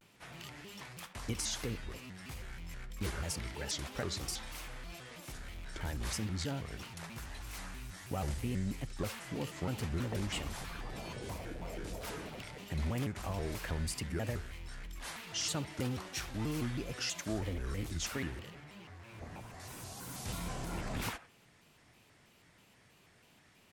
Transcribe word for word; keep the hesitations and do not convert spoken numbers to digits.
It's stately. It has an aggressive presence. Timeless and bizarre, while being at the forefront of innovation. And when it all comes together, something truly extraordinary is created.